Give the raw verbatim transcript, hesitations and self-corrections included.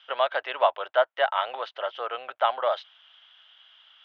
खातीर वापरतात त्या आंगवस्त्राचो रंग तांबडो आसता.